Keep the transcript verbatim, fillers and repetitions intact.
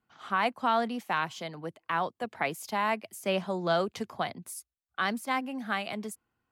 High-quality fashion without the price tag. Say hello to Quince. I'm snagging high-end